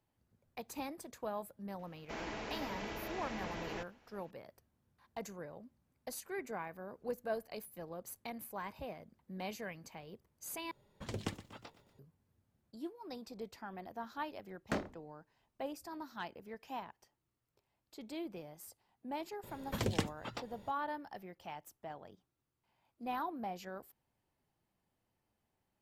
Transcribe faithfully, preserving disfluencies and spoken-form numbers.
a ten to twelve millimeter and four millimeter drill bit, a drill, a screwdriver with both a Phillips and flat head, measuring tape, sand. You will need to determine the height of your pet door based on the height of your cat. To do this, measure from the floor to the bottom of your cat's belly. Now measure